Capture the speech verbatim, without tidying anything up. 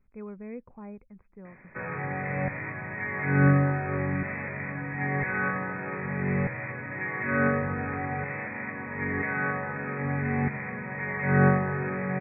They were very quiet and still.